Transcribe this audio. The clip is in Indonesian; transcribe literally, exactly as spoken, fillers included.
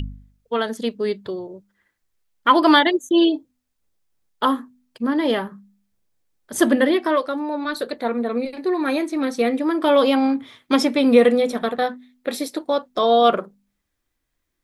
Kepulauan Seribu itu. Aku kemarin sih, ah gimana ya? Sebenarnya kalau kamu mau masuk ke dalam-dalamnya itu lumayan sih Mas Yan. Cuman kalau yang masih pinggirnya Jakarta Persis itu kotor.